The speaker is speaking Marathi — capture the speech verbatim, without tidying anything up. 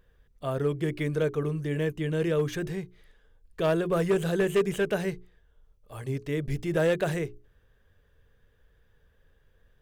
आरोग्य केंद्राकडून देण्यात येणारी औषधे कालबाह्य झाल्याचे दिसत आहे आणि ते भीतीदायक आहे.